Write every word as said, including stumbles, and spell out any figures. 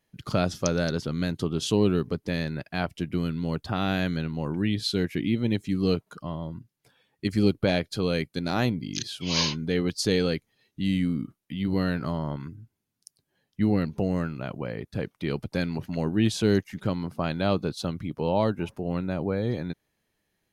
classify that as a mental disorder. But then after doing more time and more research, or even if you look, um, if you look back to like the nineties when they would say like you you weren't um you weren't born that way type deal. But then with more research, you come and find out that some people are just born that way, and